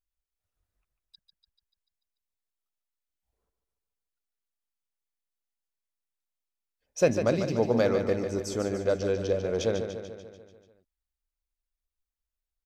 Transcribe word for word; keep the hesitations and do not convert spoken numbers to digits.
Senti, ma lì tipo com'è l'organizzazione di un viaggio del genere? Cioè, nel-